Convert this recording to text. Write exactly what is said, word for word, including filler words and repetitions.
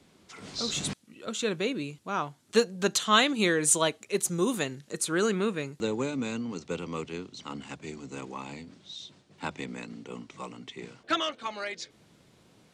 Oh, she's oh she had a baby. Wow. The the time here is like it's moving. It's really moving. There were men with better motives, unhappy with their wives. Happy men don't volunteer. Come on, comrades.